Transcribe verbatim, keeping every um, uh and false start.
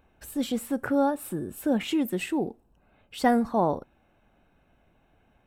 四十四棵死色柿子树，山后